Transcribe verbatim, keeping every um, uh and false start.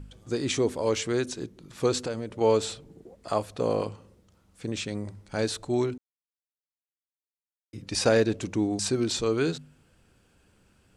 The issue of Auschwitz, it, first time it was after finishing high school. He decided to do civil service.